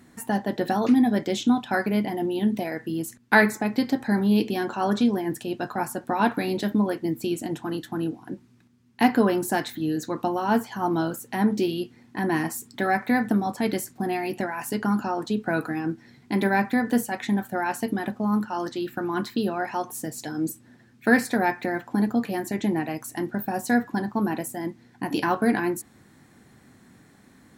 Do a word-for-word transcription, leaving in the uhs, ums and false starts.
that the development of additional targeted and immune therapies are expected to permeate the oncology landscape across a broad range of malignancies in twenty twenty-one. Echoing such views were Balazs Halmos, M D, M S, Director of the Multidisciplinary Thoracic Oncology Program and Director of the Section of Thoracic Medical Oncology for Montefiore Health Systems, First Director of Clinical Cancer Genetics and Professor of Clinical Medicine at the Albert Einstein